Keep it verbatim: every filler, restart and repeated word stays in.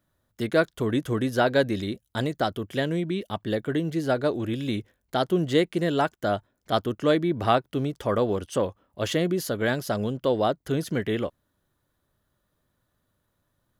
देकाक थोडी थोडी जागा दिली आनी तातूंतल्यानूयबी आपल्याकडेन जी जागा उरिल्ली, तातूंत जें कितें लागता, तातूंतलोयबी भाग तुमी थोडो व्हरचो, अशेंयबी सगळ्यांक सांगून तो वाद थंयच मिटयलो.